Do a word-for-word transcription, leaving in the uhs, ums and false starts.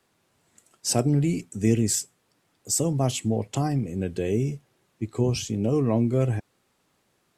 Suddenly there is so much more time in a day because she no longer has